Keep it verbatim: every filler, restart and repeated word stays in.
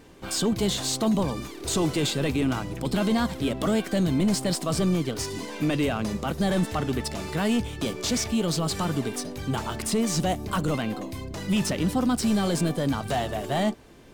Soutěž s tombolou. Soutěž Regionální potravina je projektem Ministerstva zemědělství. Mediálním partnerem v Pardubickém kraji je Český rozhlas Pardubice. Na akci zve Agrovenko. Více informací naleznete na w w w